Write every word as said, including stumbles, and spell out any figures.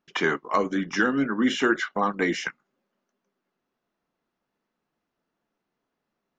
Of the German Research Foundation.